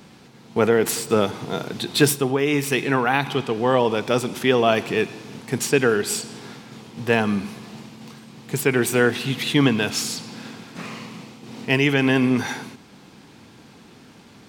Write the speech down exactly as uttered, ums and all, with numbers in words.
Whether it's the uh, just the ways they interact with the world that doesn't feel like it considers them, considers their humanness. And even in